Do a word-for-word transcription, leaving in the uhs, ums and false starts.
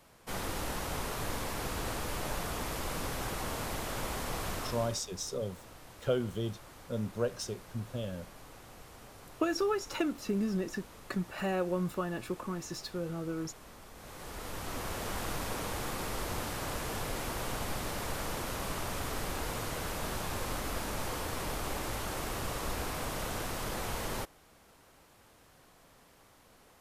Crisis of COVID and Brexit compared? Well, it's always tempting, isn't it, to compare one financial crisis to another.